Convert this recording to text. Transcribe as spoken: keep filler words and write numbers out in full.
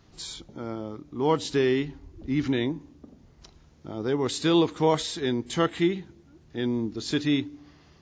uh, Lord's Day evening. Uh, they were still, of course, in Turkey, in the city